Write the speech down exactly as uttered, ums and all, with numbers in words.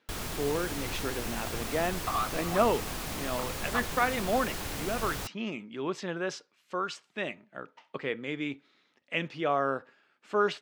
forward to make sure it doesn't happen again. I know, you know, every Friday morning you have a routine. You listen to this first thing, or okay, maybe N P R first